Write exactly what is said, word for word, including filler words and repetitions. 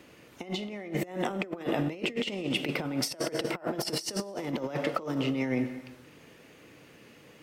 Engineering then underwent a major change, becoming separate departments of civil and electrical engineering.